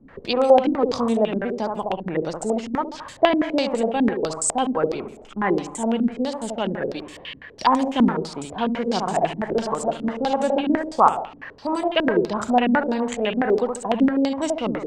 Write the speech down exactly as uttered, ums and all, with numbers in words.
პირველად მოთხოვნილები დაკმაყოფილებას გულისხმობ და ის შეიძლება იყოს საკვები, წყალი, სამედიცინო საშუალებები, წამის სამოსი, თავშესაფარი, სატრანსპორტო საშუალებები და სხვა. ჰუმანიტარული დახმარება განიხილება როგორც ადამიანთა შორის